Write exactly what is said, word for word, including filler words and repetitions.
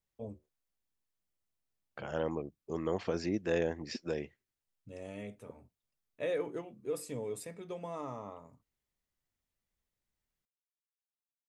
Bom, Caramba, eu não fazia ideia disso daí. é, então. É, eu, eu, eu, assim, ó, eu sempre dou uma.